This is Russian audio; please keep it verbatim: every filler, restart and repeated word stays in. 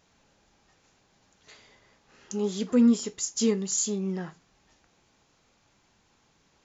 ебанись об стену сильно